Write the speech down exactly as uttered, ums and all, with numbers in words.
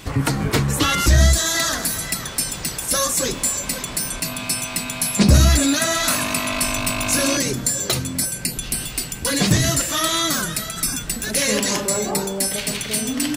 It's like sugar, so sweet. Good enough to eat. When you feel the fun, I get it.